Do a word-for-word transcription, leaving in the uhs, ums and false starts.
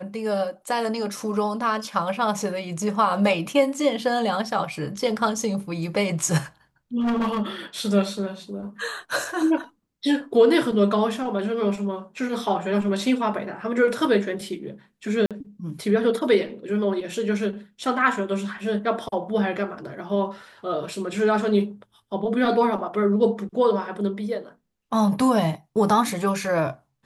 那个在的那个初中，他墙上写的一句话：每天健身两小时，健康幸福一辈子。哦，是的，是的，是的。那其实国内很多高校吧，就是那种什么，就是好学校，什么清华、北大，他们就是特别卷体育，就是嗯，体育要求特别严格，就是那种也是就是上大学都是还是要跑步还是干嘛的，然后呃什么就是要求你跑步不知道多少吧，不是如果不过的话还不能毕业呢。嗯，对，我当时就是。